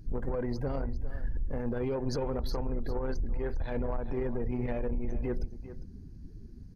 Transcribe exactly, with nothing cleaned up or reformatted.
with what he's done. And uh, he always opened up so many doors. The gift, I had no idea that he had in me the gift